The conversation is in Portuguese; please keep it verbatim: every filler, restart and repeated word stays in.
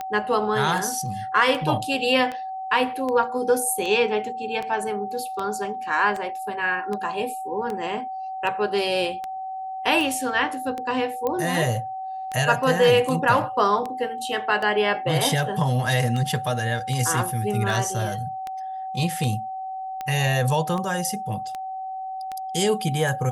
na tua Ah, manhã. sim. Aí tu Bom, queria, aí tu acordou cedo, aí tu queria fazer muitos pães lá em casa, aí tu foi na, no Carrefour, né? Pra poder. É isso, né? Tu foi pro Carrefour, né? é, era Pra até aí. poder comprar Então, o pão, porque não tinha padaria não tinha aberta. pão, é, não tinha padaria. Esse aí foi Ave muito Maria. engraçado. Enfim, é, voltando a esse ponto. Eu queria